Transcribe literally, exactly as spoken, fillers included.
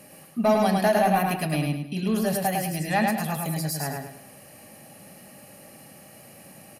va augmentar dramàticament i l'ús d'estadis més grans es va fer necessari.